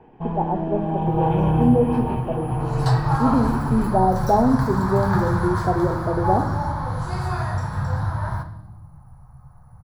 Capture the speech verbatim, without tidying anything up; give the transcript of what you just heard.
ಅಸ್ವಸ್ಥತೆಯನ್ನು ಉಲ್ಲೇಖಿಸುತ್ತದೆ. ಇದು ಈಗ ಡೌನ್ ಸಿಂಡ್ರೋಮ್ ಎಂದು ಕರೆಯಲ್ಪಡುವ